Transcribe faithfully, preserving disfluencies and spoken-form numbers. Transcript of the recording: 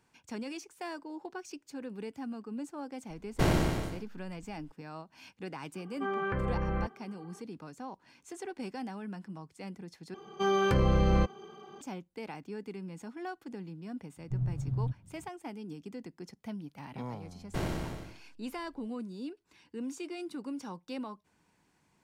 저녁에 식사하고 호박식초를 물에 타 먹으면 소화가 잘 돼서 뱃살이 불어나지 않고요. 그리고 낮에는 복부를 압박하는 옷을 입어서 스스로 배가 나올 만큼 먹지 않도록 조절. 잘 때 라디오 들으면서 훌라후프 돌리면 뱃살도 빠지고 세상 사는 얘기도 듣고 좋답니다. 라고 어. 알려주셨습니다. 이사공오 님, 음식은 조금 적게 먹